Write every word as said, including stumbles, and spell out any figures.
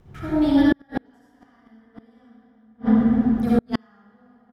พรุ่งนี้มัน